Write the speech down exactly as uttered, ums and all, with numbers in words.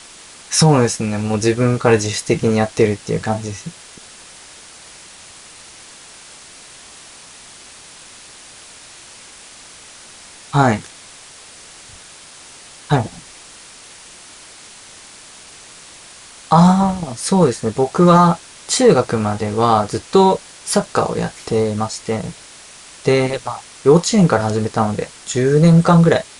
そうですね。もう自分から自主的にやってるっていう感じです。はい。はい。ああ、そうですね。僕は中学まではずっとサッカーをやってまして、で、まあ、幼稚園から始めたので、じゅうねんかんぐらい